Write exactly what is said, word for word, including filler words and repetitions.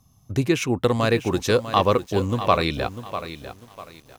അധിക ഷൂട്ടർമാരെക്കുറിച്ച് അവർ ഒന്നും പറയില്ല.